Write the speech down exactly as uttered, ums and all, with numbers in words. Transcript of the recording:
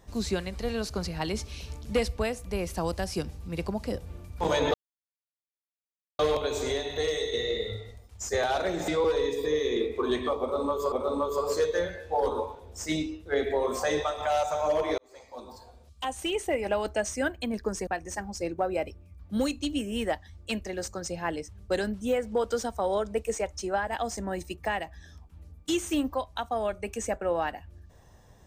Discusión entre los concejales después de esta votación. Mire cómo quedó. Momento, presidente, eh, se ha registrado de este proyecto de acuerdo número siete por, sí, eh, por seis bancadas a favor y dos en contra. Así se dio la votación en el concejal de San José del Guaviare, muy dividida entre los concejales. Fueron diez votos a favor de que se archivara o se modificara y cinco a favor de que se aprobara.